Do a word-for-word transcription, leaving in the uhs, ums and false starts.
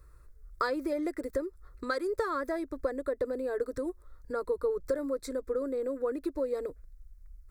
ఐదేళ్ల క్రితం మరింత ఆదాయపు పన్ను కట్టమని అడుగుతూ నాకొక ఉత్తరం వచ్చినప్పుడు నేను వణికిపోయాను.